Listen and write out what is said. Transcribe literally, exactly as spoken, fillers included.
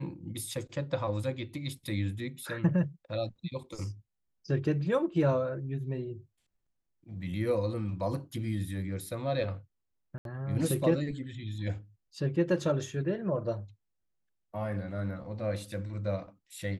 Biz Şevket'le havuza gittik işte yüzdük. Sen herhalde yoktun. Şevket biliyor mu ki ya yüzmeyi? Biliyor oğlum, balık gibi yüzüyor, görsen var ya. Ha, Yunus balığı Şevket, gibi yüzüyor. Şevket de çalışıyor değil mi orada? Aynen aynen. O da işte burada şey